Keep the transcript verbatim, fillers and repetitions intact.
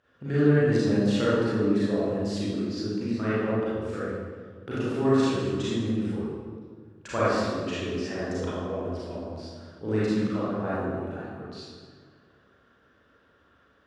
Miller and his men struggled to release Robin and Stuart so that these might help in the fray, but the foresters were too many for them. Twice Stuart shook his hands upon Robin's palms, only to be plucked violently backwards.